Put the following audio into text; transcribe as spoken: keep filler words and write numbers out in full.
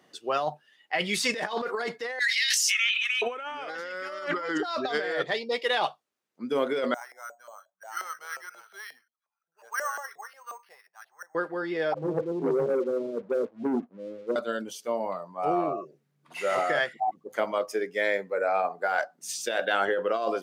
as well. And you see the helmet right there. Yes. What up? What up? Yeah, What's baby. up, my yeah. man? How you make it out? I'm doing good, man. How you guys doing? Good, man. Good to see you. Where are you? Where are you located? Where, where, where are you? Uh, Weather in the storm. Uh, uh, okay. To come up to the game, but um, got sat down here. But all is